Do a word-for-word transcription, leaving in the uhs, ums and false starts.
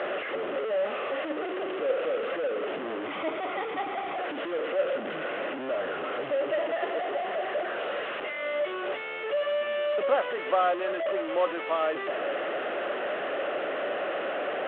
The plastic violin is being modified